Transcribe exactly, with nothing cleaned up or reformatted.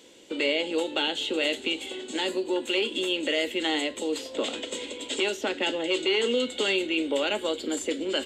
br ou baixe o app na Google Play e em breve na Apple Store. Eu sou a Carla Rebelo, tô indo embora, volto na segunda.